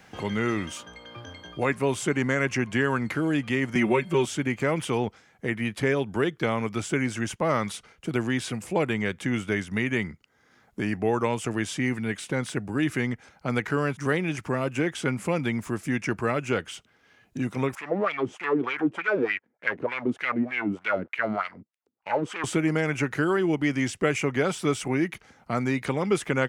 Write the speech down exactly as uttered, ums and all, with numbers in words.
Local news. Whiteville City Manager Darren Curry gave the Whiteville City Council a detailed breakdown of the city's response to the recent flooding at Tuesday's meeting. The board also received an extensive briefing on the current drainage projects and funding for future projects. You can look for more on this story later today at Columbus County News dot com. Also, City Manager Curry will be the special guest this week on the Columbus Connect